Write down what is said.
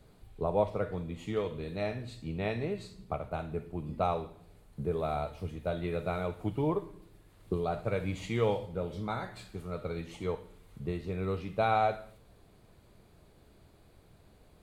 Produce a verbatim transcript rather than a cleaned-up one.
La vostra condició de nens i nenes, per tant de puntal de la societat lleidatana del futur, la tradició dels mags, que és una tradició de generositat,